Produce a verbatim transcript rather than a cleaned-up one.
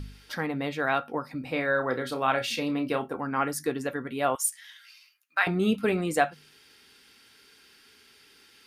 trying to measure up or compare, where there's a lot of shame and guilt that we're not as good as everybody else. By me putting these up